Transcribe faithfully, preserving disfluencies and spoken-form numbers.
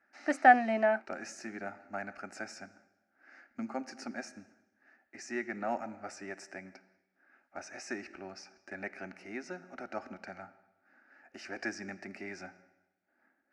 Bis dann, Lena. Da ist sie wieder, meine Prinzessin. Nun kommt sie zum Essen. Ich sehe genau an, was sie jetzt denkt. Was esse ich bloß? Den leckeren Käse oder doch Nutella? Ich wette, sie nimmt den Käse.